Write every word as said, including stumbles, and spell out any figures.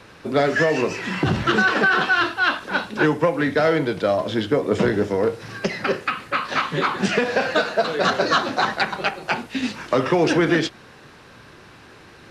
No problem. He'll probably go into darts. He's got the figure for it. Of course, with this